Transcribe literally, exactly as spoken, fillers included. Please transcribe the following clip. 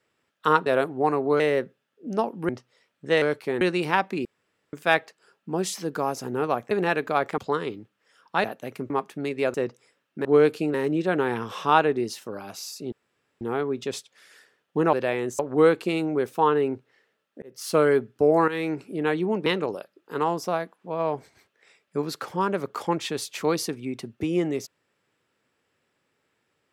aren't they? Don't want to work. They're not really, they're working really happy. In fact, most of the guys I know, like, they even had a guy complain. I they come up to me the other day, said, working, man, you don't know how hard it is for us. You know, we just went off the day and started working. We're finding it's so boring. You know, you wouldn't handle it. And I was like, well, it was kind of a conscious choice of you to be in this